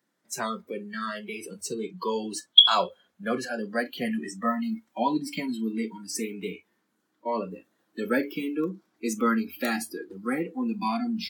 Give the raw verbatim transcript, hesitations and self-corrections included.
time for nine days until it goes out. Notice how the red candle is burning. All of these candles were lit on the same day. All of them. The red candle is burning faster. The red on the bottom